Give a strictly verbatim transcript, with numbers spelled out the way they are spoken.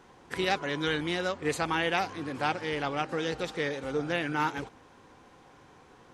Perdiendo el miedo y de esa manera intentar elaborar proyectos que redunden en una